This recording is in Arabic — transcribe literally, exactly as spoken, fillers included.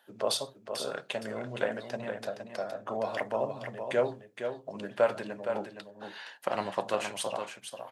اتبسط كام يوم، والأيام التانية أنت أنت جوه هربان من الجو ومن البرد اللي موجود، فأنا ما أفضلش بصراحة.